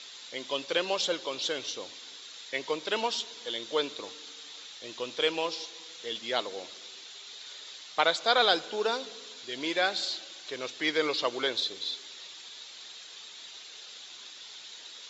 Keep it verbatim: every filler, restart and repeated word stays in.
encontremos el consenso, encontremos el encuentro, encontremos el diálogo, para estar a la altura de miras que nos piden los abulenses.